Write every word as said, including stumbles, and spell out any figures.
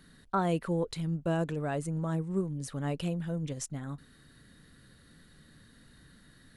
I caught him burglarizing my rooms when I came home just now.